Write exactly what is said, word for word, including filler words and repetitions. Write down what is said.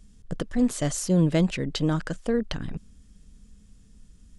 but the princess soon ventured to knock a third time.